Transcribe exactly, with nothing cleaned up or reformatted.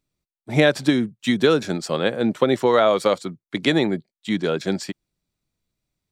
he had to do due diligence on it. And twenty-four hours after beginning the due diligence, he